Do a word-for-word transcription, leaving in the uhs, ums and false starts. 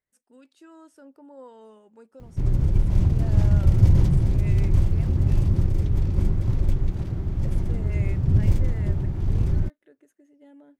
Escucho, son como muy conocidos. Sería, este, Henry, este, Tyler, the Creator, creo que es que se llama.